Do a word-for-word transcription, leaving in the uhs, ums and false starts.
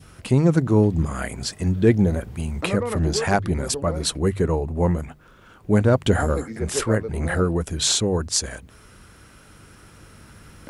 King of the Gold Mines, indignant at being kept from his happiness by this wicked old woman, went up to her and, threatening her with his sword, said,